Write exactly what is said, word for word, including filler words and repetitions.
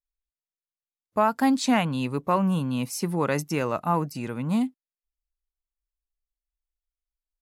По окончании выполнения всего раздела аудирования